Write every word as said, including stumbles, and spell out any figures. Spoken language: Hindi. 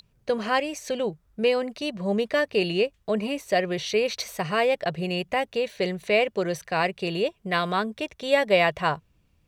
तुम्हारी सुलु में उनकी भूमिका के लिए उन्हें सर्वश्रेष्ठ सहायक अभिनेता के फिल्मफेयर पुरस्कार के लिए नामांकित किया गया था।